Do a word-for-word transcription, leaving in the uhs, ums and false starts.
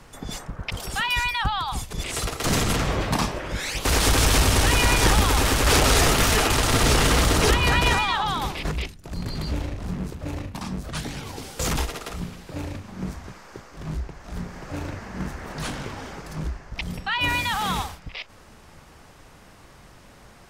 Fire in the hole! Fire in the hole! Fire in the hole! Fire in the hole!